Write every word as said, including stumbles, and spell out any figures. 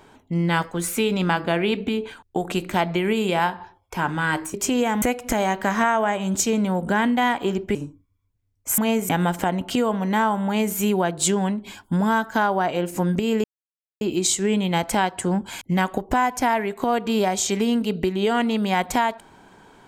na kusini magharibi ukikadiria tamati. Tia sekta ya kahawa nchini Uganda ilipi mwezi ya mafanikio mnao mwezi wa Juni mwaka wa elfu mbili ishirini na tatu na kupata rekodi ya shilingi bilioni mia tatu